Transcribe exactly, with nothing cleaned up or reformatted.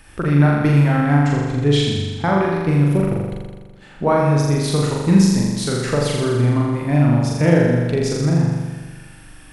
Birding not being our natural condition, how did it gain a foothold? Why has the social instinct so trustworthy among the animals erred in the case of man?